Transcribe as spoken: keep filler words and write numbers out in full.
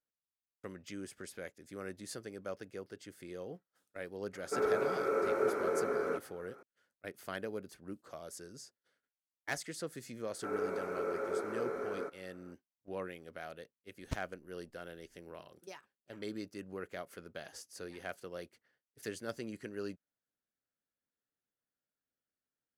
from a Jewish perspective. You want to do something about the guilt that you feel, right? We'll address it head on. Take responsibility for it, right? Find out what its root cause is. Ask yourself if you've also really done wrong. Like, there's no point in worrying about it if you haven't really done anything wrong. Yeah. And maybe it did work out for the best. So you have to, like, if there's nothing you can really